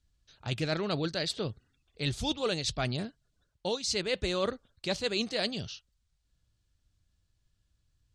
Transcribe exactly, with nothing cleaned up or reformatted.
Hay que darle una vuelta a esto. El fútbol en España hoy se ve peor que hace veinte años.